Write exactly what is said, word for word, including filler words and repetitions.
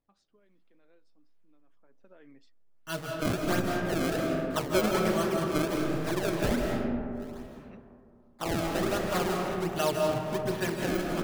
machst du eigentlich generell sonst in deiner Freizeit eigentlich? Also, ich habe